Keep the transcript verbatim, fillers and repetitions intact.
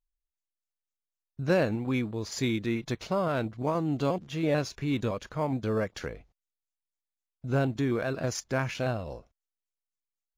Then we will cd to client one dot g s p dot com directory. Then do ls-l.